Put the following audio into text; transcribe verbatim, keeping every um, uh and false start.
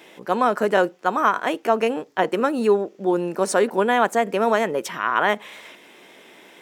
咁啊佢就諗下，誒、哎、究竟誒點樣要換個水管咧，或者係點樣揾人嚟查咧？